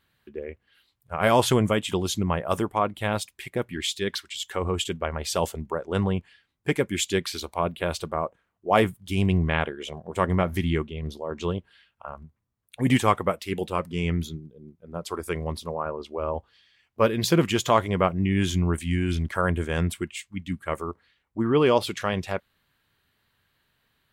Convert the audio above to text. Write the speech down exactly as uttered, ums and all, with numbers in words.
today. I also invite you to listen to my other podcast, Pick Up Your Sticks, which is co-hosted by myself and Brett Lindley. Pick Up Your Sticks is a podcast about why gaming matters, and we're talking about video games largely. Um, we do talk about tabletop games and, and, and that sort of thing once in a while as well. But instead of just talking about news and reviews and current events, which we do cover, we really also try and tap